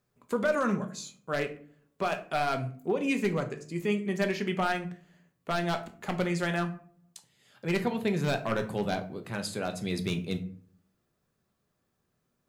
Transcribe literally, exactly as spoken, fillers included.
for better and worse, right? But um, what do you think about this? Do you think Nintendo should be buying buying up companies right now? I mean, a couple of things in that article that kind of stood out to me as being in,